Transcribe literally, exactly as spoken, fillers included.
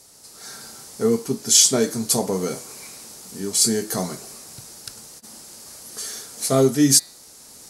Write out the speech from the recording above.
Then we'll put the snake on top of it. You'll see it coming. So these